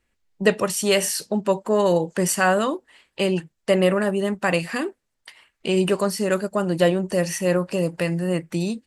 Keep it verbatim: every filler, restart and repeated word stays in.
De por sí es un poco pesado el tener una vida en pareja. Eh, yo considero que cuando ya hay un tercero que depende de ti,